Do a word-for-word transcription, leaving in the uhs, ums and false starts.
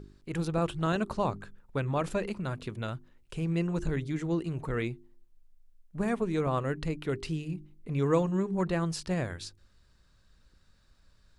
It was about nine o'clock when Marfa Ignatyevna came in with her usual inquiry. "Where will your honor take your tea, in your own room or downstairs?"